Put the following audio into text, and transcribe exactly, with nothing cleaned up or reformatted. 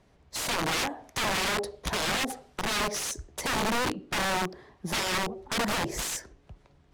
soia, dod, prawf, reis, teulu, bal, ddaw a reis.